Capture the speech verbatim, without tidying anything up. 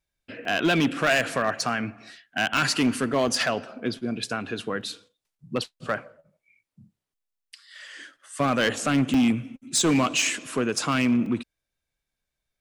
Uh, let me pray for our time, uh, asking for God's help as we understand his words. Let's pray. Father, thank you so much for the time we